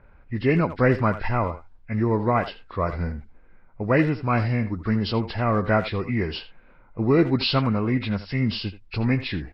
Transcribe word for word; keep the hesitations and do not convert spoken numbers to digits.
You dare not brave my power, and you are right, cried Herne. A wave of my hand would bring this old tower about your ears. A word would summon a legion of fiends to torment you.